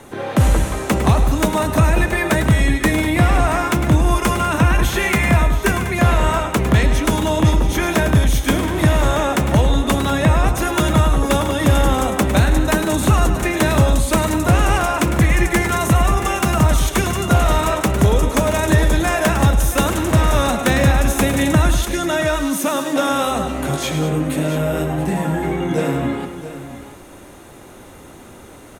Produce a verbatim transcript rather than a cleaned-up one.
Aklıma kalbime girdin ya, uğruna her şeyi yaptım ya. Mecnun olup çöle düştüm ya, oldun hayatımın anlamı ya. Benden uzak bile olsan da bir gün azalmadı aşkında. Kor kor alevlere atsan da değer senin aşkına yansam da. Kaçıyorum kendimden.